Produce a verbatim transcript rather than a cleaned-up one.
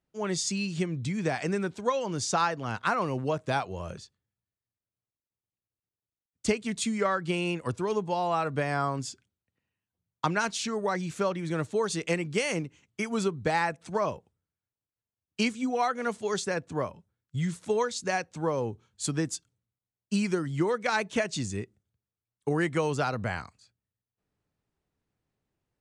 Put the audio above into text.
want to see him do that. And then the throw on the sideline, I don't know what that was. Take your two-yard gain or throw the ball out of bounds. I'm not sure why he felt he was going to force it. And again, it was a bad throw. If you are going to force that throw, you force that throw so that either your guy catches it or it goes out of bounds.